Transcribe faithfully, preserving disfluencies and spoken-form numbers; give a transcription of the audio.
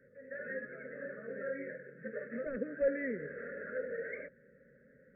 Baahubali